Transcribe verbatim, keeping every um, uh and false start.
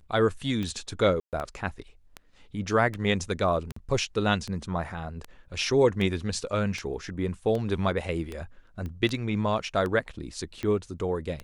I refused to go without Cathy. He dragged me into the garden, pushed the lantern into my hand, assured me that Mister Earnshaw should be informed of my behaviour, and bidding me march directly, secured the door again.